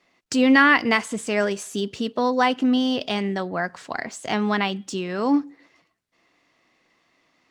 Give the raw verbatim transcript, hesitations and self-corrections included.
do not necessarily see people like me in the workforce. And when I do,